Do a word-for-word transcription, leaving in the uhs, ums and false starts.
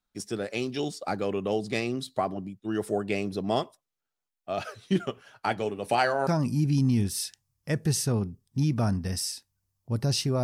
to the Angels. I go to those games, probably be three or four games a month. Uh, you know, I go to the firearm. 日刊 イービー ニュースエピソードにばんです。私は